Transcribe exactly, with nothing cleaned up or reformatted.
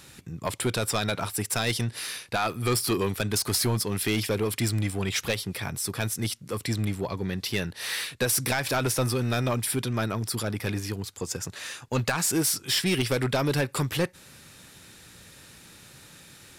auf Twitter zweihundertachtzig Zeichen, da wirst du irgendwann diskussionsunfähig, weil du auf diesem Niveau nicht sprechen kannst. Du kannst nicht auf diesem Niveau argumentieren. Das greift alles dann so ineinander und führt in meinen Augen zu Radikalisierungsprozessen. Und das ist schwierig, weil du damit halt komplett